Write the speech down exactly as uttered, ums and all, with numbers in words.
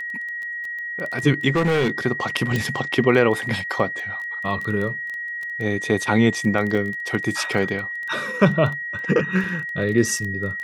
아직 이거는 그래도 바퀴벌레는 바퀴벌레라고 생각할 것 같아요. 아, 그래요? 네, 제 장애 진단금 절대 지켜야 돼요. 알겠습니다.